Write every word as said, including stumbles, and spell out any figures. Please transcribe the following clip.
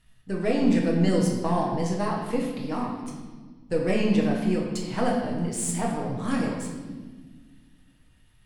The range of a Mills bomb is about fifty yards. The range of a field telephone is several miles.